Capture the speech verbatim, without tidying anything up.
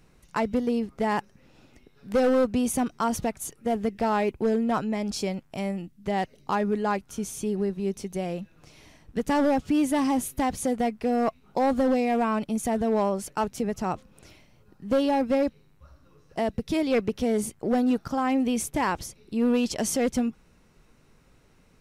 I believe that there will be some aspects that the guide will not mention and that I would like to see with you today. The Tower of Pisa has steps that go all the way around inside the walls up to the top. They are very uh, peculiar because when you climb these steps, you reach a certain